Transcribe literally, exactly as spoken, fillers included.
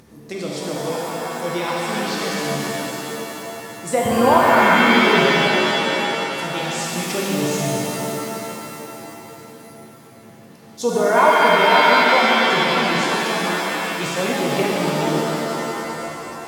Things of spirit, for they are foolishness. He said, nor can you know them, for they are spiritually deceived. So the route for the African man to become a spiritual man is for you to get to know